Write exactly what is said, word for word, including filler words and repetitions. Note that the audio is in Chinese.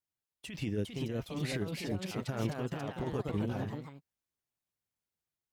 具体的添加方式请查看各大播客平台。